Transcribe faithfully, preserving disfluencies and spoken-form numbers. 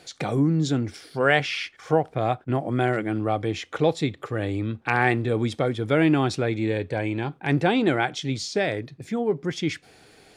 scones and fresh, proper, not American rubbish, clotted cream. And uh, we spoke to a very nice lady there, Dana. And Dana actually said, if you're a British